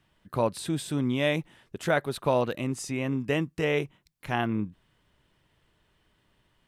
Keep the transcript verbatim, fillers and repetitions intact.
called Susunye. The track was called Enciendente Can.